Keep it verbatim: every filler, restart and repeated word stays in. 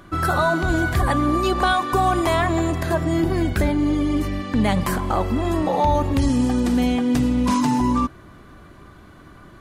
Không thành như bao cô nàng thất tình, nàng khóc một mình.